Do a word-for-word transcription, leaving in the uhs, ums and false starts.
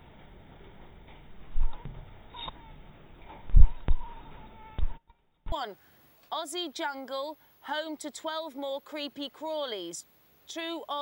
One, Aussie jungle, home to twelve more creepy crawlies. True or